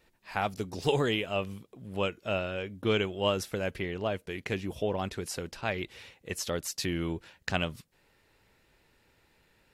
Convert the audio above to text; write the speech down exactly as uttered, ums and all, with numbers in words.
have the glory of what uh, good it was for that period of life. But because you hold on to it so tight, it starts to kind of